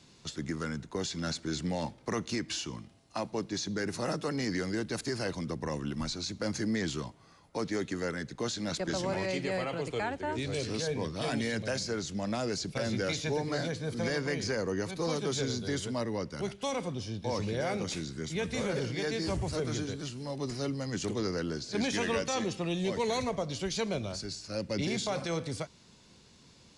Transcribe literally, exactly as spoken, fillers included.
στον κυβερνητικό συνασπισμό προκύψουν από τη συμπεριφορά των ίδιων, διότι αυτοί θα έχουν το πρόβλημα. Σας υπενθυμίζω ότι ο κυβερνητικός συνασπισμός. Και η διαφορά πώς το ρίχνετε. Αν είναι τέσσερις μονάδες ή πέντε, ας πούμε, δεν, δεν ξέρω. Γι' αυτό θα το συζητήσουμε αργότερα. Όχι, τώρα θα το συζητήσουμε. Όχι, δεν θα το συζητήσουμε. Γιατί, τώρα, γιατί, γιατί το αποφεύγετε. Θα το συζητήσουμε όποτε θέλουμε εμείς. Όποτε δεν λες. Εμείς σας ρωτάμε στον ελληνικό λαό να απαντήσει, όχι σε μένα. Είπατε ότι θα.